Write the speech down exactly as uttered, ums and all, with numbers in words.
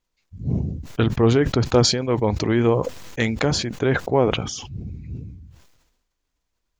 El proyecto está siendo construido en casi tres cuadras.